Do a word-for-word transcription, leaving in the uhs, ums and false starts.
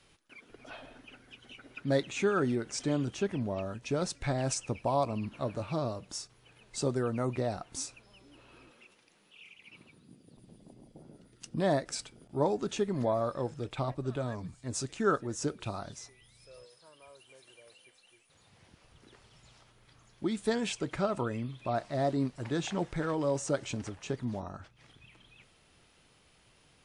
Make sure you extend the chicken wire just past the bottom of the hubs so there are no gaps. Next, roll the chicken wire over the top of the dome and secure it with zip ties. We finished the covering by adding additional parallel sections of chicken wire.